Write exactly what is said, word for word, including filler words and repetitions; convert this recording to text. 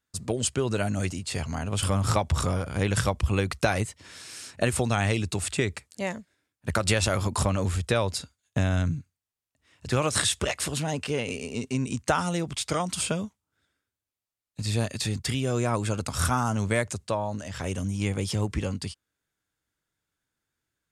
Bij ons speelde daar nooit iets, zeg maar. Dat was gewoon een grappige, hele grappige, leuke tijd. En ik vond haar een hele toffe chick. Ja. Ik had Jess ook gewoon over verteld. Um, toen had het gesprek volgens mij een keer in, in Italië op het strand of zo. En toen zei het een trio, ja, hoe zou dat dan gaan? Hoe werkt dat dan? En ga je dan hier, weet je, hoop je dan dat je...